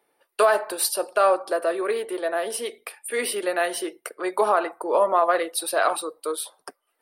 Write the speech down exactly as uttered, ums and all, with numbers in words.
Toetust saab taotleda juriidiline isik, füüsiline isik või kohaliku omavalitsuse asutus.